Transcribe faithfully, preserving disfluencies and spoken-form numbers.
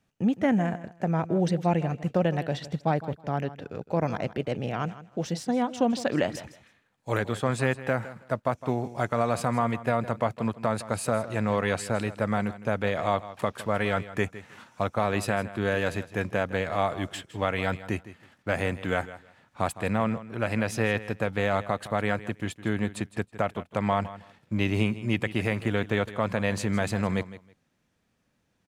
Miten tämä uusi variantti todennäköisesti vaikuttaa nyt koronaepidemiaan HUSissa ja Suomessa yleensä? Oletus on se, että tapahtuu aika lailla samaa, mitä on tapahtunut Tanskassa ja Norjassa, eli tämä nyt tämä B A kaksi-variantti alkaa lisääntyä ja sitten tämä B A yksi-variantti vähentyä. Haasteena on lähinnä se, että tämä B A kaksi-variantti pystyy nyt sitten tartuttamaan niitäkin henkilöitä, jotka on tämän ensimmäisen omikronin